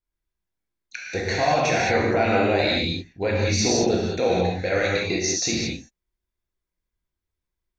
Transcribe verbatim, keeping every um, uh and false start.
The carjacker ran away when he saw the dog baring its teeth.